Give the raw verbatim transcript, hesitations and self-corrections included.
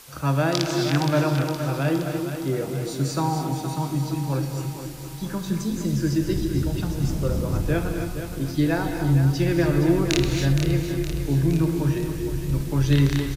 travail, met en valeur notre travail et on se sent, on se sent utile pour la société. Key Consulting, c'est une société qui fait confiance à ses collaborateurs et qui est là pour nous tirer vers le haut et nous amener au bout de nos projets. Nos projets